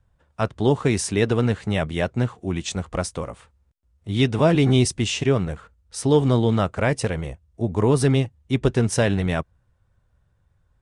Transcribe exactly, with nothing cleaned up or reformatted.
от плохо исследованных необъятных уличных просторов. Едва ли не испещренных, словно луна, кратерами, угрозами и потенциальными опасностями.